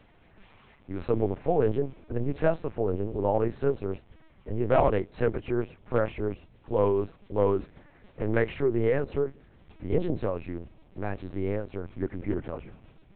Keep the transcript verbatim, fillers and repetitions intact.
Use some with a full engine, and then you test the full engine with all these sensors, and you validate temperatures, pressures, flows, loads, and make sure the answer the engine tells you matches the answer your computer tells you.